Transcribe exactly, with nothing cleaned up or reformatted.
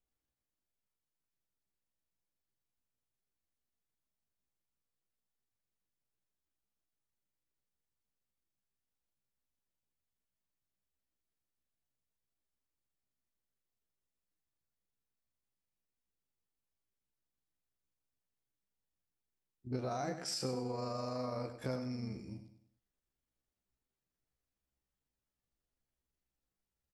بالعكس، هو كان